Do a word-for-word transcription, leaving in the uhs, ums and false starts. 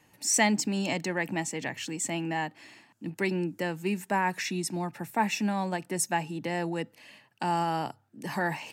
sent me a direct message actually saying that bring the Viv back. She's more professional, like this Vahide with uh, her